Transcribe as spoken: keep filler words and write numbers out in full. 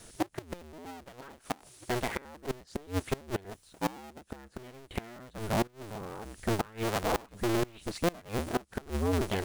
What could be more delightful than to have in the same few minutes all the fascinating terrors and going wrong combined with all the news and security of upcoming home again?